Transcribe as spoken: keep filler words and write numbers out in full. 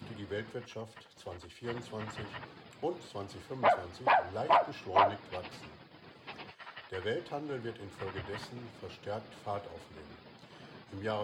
die die Weltwirtschaft zwanzig vierundzwanzig und zwanzig fünfundzwanzig leicht beschleunigt wachsen. Der Welthandel wird infolgedessen verstärkt Fahrt aufnehmen. Im Jahre